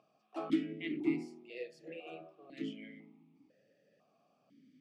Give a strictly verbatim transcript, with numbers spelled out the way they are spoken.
and this gives me pleasure.